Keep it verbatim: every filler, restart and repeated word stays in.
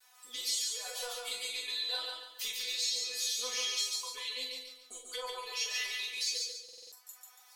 li swata ideg nella tiflisin n tesnujist teqbaylit ugaw ulac aḥili di sat.